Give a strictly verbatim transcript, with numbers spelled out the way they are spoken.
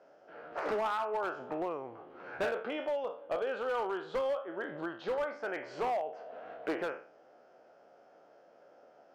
flowers bloom. And the people of Israel rejoice and exult because